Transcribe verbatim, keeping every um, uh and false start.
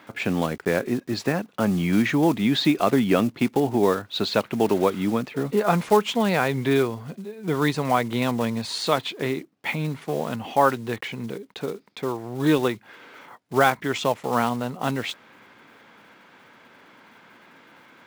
option like that. Is, is that unusual? Do you see other young people who are susceptible to what you went through? Yeah, unfortunately, I do. The reason why gambling is such a painful and hard addiction to, to, to really wrap yourself around and understand.